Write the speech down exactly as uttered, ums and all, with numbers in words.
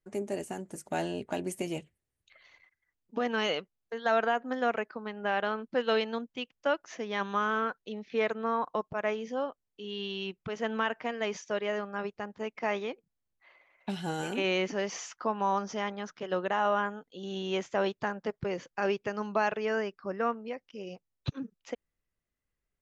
interesantes. ¿Cuál, cuál viste ayer? Bueno, eh, pues la verdad me lo recomendaron, pues lo vi en un TikTok, se llama Infierno o Paraíso y pues enmarca en la historia de un habitante de calle. Ajá. Eh, Eso es como once años que lo graban y este habitante pues habita en un barrio de Colombia que